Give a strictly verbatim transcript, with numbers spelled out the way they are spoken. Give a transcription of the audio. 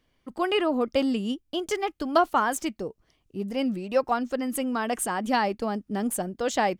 ಉಳ್ಕೊಂಡಿರೋ ಹೋಟೆಲ್‌ಲಿ internet ತುಂಬಾ fast ಇತ್ತು. ಇದ್ರಿಂದ ವಿಡಿಯೋ ಕಾನ್ಫರೆನ್ಸಿಂಗ್ ಮಾಡಕ್ ಸಾಧ್ಯ ಆಯ್ತು ಅಂತ ನಂಗ್ ಸಂತೋಷ ಆಯ್ತು.